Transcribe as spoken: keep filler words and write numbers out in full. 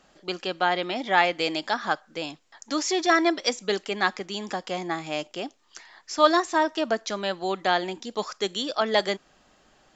Bill के बारे में राय देने का हक दें। दूसरी जानिब इस बिल के नाक़दीन का कहना है कि सोलह साल के बच्चों में वोट डालने की पुख्तगी और लगन